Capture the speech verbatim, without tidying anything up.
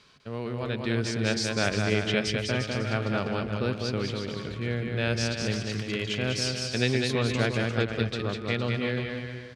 And what we want to do is nest that V H S effect we have on that one clip. So we just go here, nest, name it V H S, and then you just want to drag that clip into our panel here.